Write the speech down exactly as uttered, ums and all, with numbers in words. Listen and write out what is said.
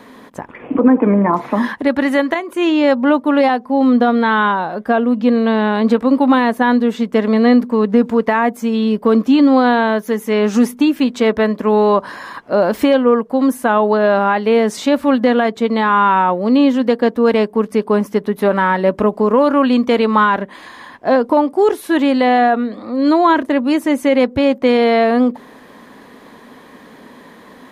Bună dimineața! Reprezentanții blocului acum, doamna Kalugin, începând cu Maia Sandu și terminând cu deputații, continuă să se justifice pentru felul cum s-au ales șeful de la C N A, unii judecători ai Curții Constituționale, procurorul interimar. Concursurile nu ar trebui să se repete în